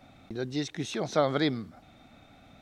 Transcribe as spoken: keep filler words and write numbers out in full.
De discussion sans rime.